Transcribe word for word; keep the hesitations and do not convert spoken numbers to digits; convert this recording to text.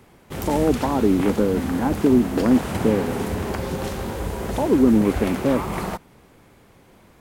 Tall body with a naturally blank stare. All the women were fantastic.